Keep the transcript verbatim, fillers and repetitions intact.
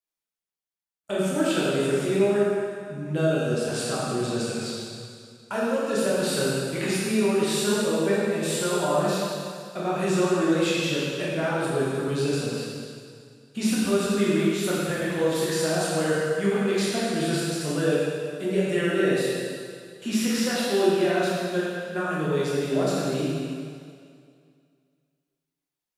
Unfortunately for Theodore, none of this has stopped the resistance. I love this episode because Theodore is so open and so honest about his own relationship and battles with the resistance. He supposedly reached some pinnacle of success where you wouldn't expect resistance to live, and yet there it is. He's successful, yes, but not in the ways that he wants to be.